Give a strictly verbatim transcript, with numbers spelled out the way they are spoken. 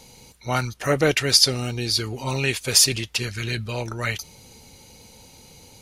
One private restaurant is the only facility available right now.